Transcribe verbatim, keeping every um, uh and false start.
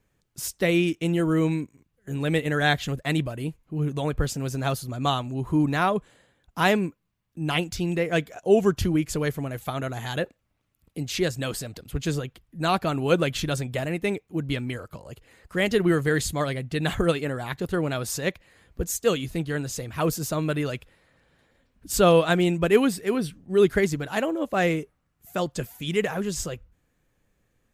stay in your room and limit interaction with anybody. Who the only person who was in the house was my mom, who, who now I'm nineteen days, like over two weeks away from when I found out I had it. And she has no symptoms, which is like, knock on wood, like she doesn't get anything. It would be a miracle. Like, granted, we were very smart. Like, I did not really interact with her when I was sick, but still, you think you're in the same house as somebody. Like, so, I mean, but it was, it was really crazy. But I don't know if I felt defeated. I was just like,